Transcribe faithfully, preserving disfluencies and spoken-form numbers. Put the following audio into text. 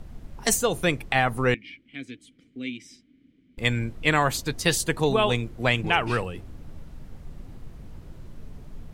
I still think average has its place in in our statistical well, ling- language. Not really.